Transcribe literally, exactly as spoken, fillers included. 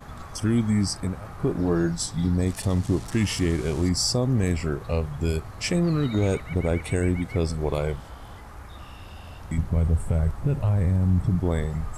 Through these inadequate words, you may come to appreciate at least some measure of the shame and regret that I carry because of what I have by the fact that I am to blame